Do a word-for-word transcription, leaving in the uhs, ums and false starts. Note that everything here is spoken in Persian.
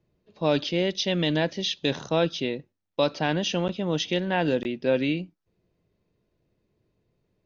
پاکه چه منتش به خاکه با طعنه شما که مشکل نداری داری؟